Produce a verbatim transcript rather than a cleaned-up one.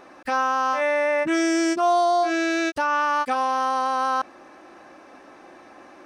カエルの歌が